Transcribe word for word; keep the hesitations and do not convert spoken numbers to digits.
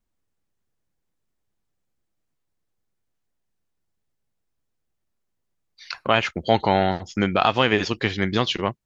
Ouais, je comprends quand. c'est même- bah, avant, il y avait des trucs que j'aimais bien, tu vois.